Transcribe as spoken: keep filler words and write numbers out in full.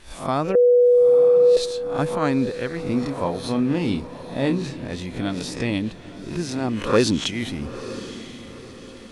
Father, I find everything devolves on me, and, as you can understand, it is an unpleasant duty.